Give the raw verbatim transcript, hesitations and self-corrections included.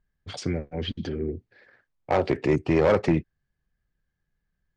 forcément envie de. Ah, t'es, t'es, t'es- voilà, t'es